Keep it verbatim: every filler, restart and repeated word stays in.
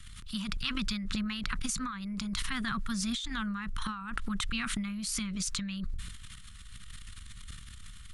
He had evidently made up his mind, and further opposition on my part would be of no service to me.